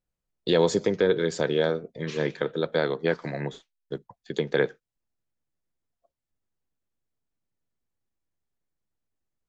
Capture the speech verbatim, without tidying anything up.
¿Y a vos sí te interesaría en dedicarte a la pedagogía como músico? Si te interesa.